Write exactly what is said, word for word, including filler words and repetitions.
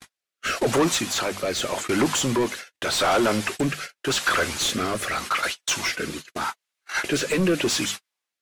obwohl sie zeitweise auch für Luxemburg, das Saarland und das grenznahe Frankreich zuständig war. Das änderte sich